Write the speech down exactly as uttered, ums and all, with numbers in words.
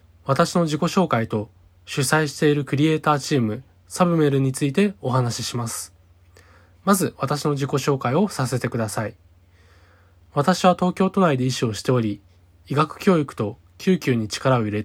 私の自己紹介と主催しているクリエイターチームサブメルについてお話しします。まず私の自己紹介をさせてください。私は東京都内で医師をしており、医学教育と救急に力を入れ